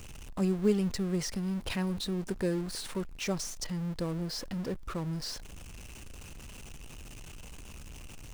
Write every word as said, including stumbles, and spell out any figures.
Are you willing to risk an encounter with the ghost for just ten dollars and a promise?